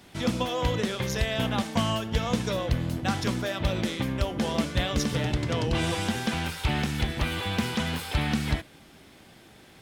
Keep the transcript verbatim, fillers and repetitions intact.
Your motives and how far you'll go. Not your family, no one else can know.